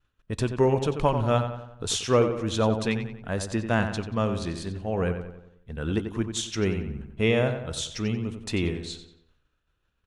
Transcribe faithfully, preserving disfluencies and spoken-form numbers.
It had brought upon her a stroke resulting, as did that of Moses in Horeb, in a liquid stream, here a stream of tears.